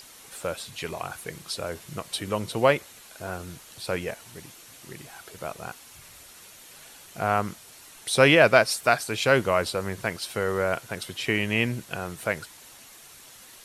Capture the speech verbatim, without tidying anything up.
first of July, I think. So not too long to wait. Um, so yeah, really, really happy about that. Um, so yeah, that's that's the show, guys. I mean, thanks for uh, thanks for tuning in. Um, thanks